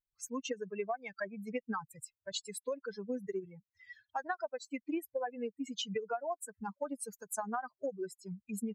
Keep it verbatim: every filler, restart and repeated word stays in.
случаев заболевания ковид девятнадцать. Почти столько же выздоровели. Однако почти три с половиной тысячи белгородцев находятся в стационарах области. Из них